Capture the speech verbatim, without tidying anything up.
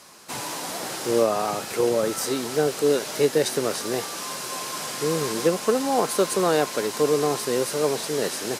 うわー、今日はいついなく停滞してますね。うん、でもこれも一つのやっぱりトロ直しの良さかもしれないですね。